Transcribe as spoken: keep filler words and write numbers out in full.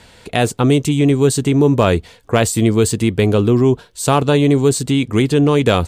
as Amity University Mumbai, Christ University Bengaluru, Sardar University Greater Noida,